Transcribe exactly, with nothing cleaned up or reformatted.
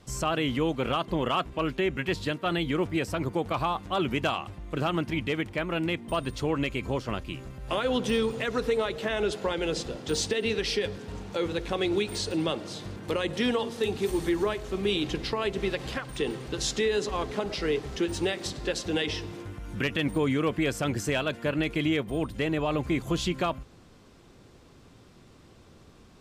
सारे योग रातों रात पलटे। ब्रिटिश जनता ने यूरोपीय संघ को कहा अलविदा। प्रधानमंत्री डेविड कैमरन ने पद छोड़ने की घोषणा की। I will do everything I can as Prime Minister to steady the ship over the coming weeks and months. But I do not think it would be right for me to try to be the captain that steers our country to its next destination. Britain को यूरोपीय संघ से अलग करने के लिए vote देने वालों की खुशी का